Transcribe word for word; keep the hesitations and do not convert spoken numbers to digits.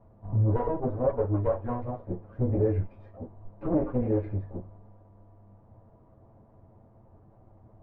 Nous avons besoin d'un milliard d'urgence de privilèges fiscaux, tous les privilèges fiscaux.